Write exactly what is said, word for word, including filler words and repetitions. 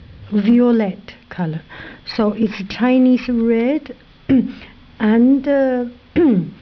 violet color. So it's Chinese red and uh,